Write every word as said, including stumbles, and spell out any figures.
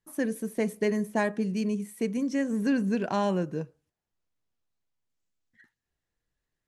sarısı seslerin serpildiğini hissedince zır zır ağladı.